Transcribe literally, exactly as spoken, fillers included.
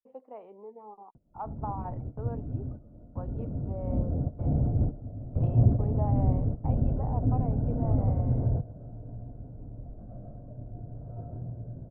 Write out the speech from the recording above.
فكرة إن أنا أطبع الصور دي وأجيب آه، آه، اسمه إيه ده، أي بقى فرع كده